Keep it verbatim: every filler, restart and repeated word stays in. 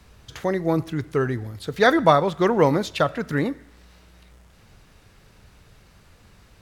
twenty-one through thirty-one. So if you have your Bibles, go to Romans chapter three.